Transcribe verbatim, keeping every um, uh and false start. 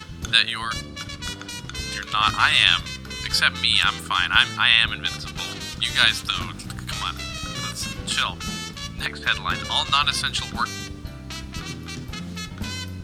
that you're you're not. I am. Except me, I'm fine. I'm I am invincible. You guys though, come on. Let's chill. Next headline. All non-essential work